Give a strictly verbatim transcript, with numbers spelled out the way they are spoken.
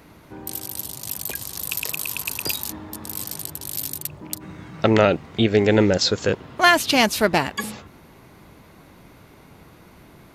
I'm not even gonna mess with it. Last chance for bets.